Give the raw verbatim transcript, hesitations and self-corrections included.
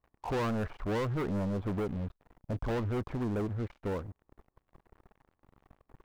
coroner swore her in as a witness and told her to relate her story.